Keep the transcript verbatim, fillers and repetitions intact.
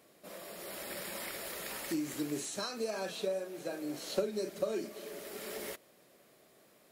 is the Messiah Hashem Zanin Soine Toich.